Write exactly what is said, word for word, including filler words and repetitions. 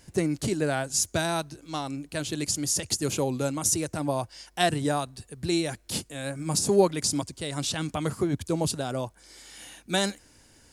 Det är en kille där, späd man, kanske liksom i sextio-årsåldern. Man ser att han var ärgad, blek. Man såg liksom att okej, okay, han kämpar med sjukdom och sådär. Men